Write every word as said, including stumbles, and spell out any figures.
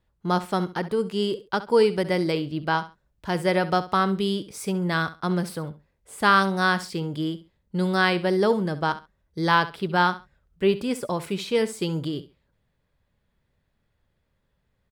ꯃꯐꯝ ꯑꯗꯨꯒꯤ ꯑꯀꯣꯏꯕꯗ ꯂꯩꯔꯤꯕ ꯐꯖꯔꯕ ꯄꯥꯝꯕꯤ ꯁꯤꯡꯅꯥ ꯑꯃꯁꯨꯡ ꯁꯥ ꯉꯥꯁꯤꯡꯒꯤ ꯅꯨꯡꯉꯥꯏꯕ ꯂꯧꯅꯕ ꯂꯥꯛꯈꯤꯕ ꯕ꯭ꯔꯤꯇꯤꯁ ꯑꯣꯐꯤꯁ꯭ꯌꯦꯜꯁꯤꯡꯒꯤ